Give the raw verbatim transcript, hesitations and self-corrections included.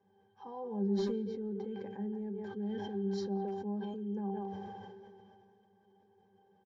How was she to take any presents for him now?